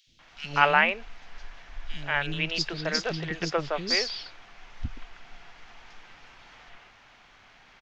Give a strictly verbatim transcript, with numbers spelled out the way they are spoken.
align, and we need to select the cylindrical surface.